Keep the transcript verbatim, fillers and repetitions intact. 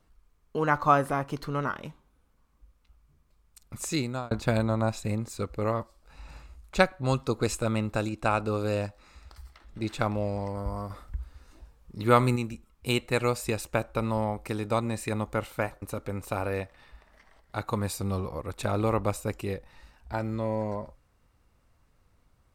una cosa che tu non hai. Sì, no, cioè non ha senso, però c'è molto questa mentalità dove, diciamo, gli uomini di etero si aspettano che le donne siano perfette senza pensare a come sono loro. Cioè a loro basta che hanno